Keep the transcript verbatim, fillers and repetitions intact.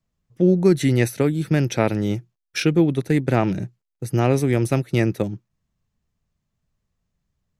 "Po pół godzinie srogich męczarni przybył do tej bramy, znalazł ją zamkniętą."